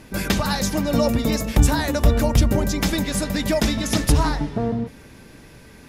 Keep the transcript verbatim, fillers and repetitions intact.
Bias from the lobbyists, tired of a culture pointing fingers at the obvious. I'm tired.